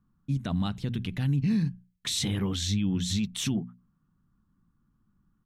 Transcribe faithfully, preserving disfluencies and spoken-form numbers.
ή τα μάτια του και κάνει «Ξέρω ζιου ζιτσού».